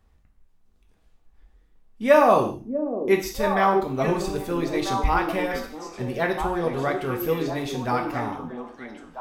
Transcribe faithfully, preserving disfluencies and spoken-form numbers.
Yo, Yo, it's Tim Malcolm, the host of the Phillies Nation podcast and the editorial director of Phillies Nation dot com.